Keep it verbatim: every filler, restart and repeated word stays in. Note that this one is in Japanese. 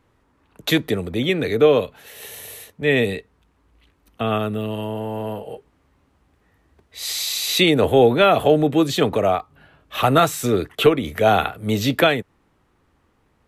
チュっていうのもできるんだけど、で、あのー、C の方がホームポジションから離す距離が短い。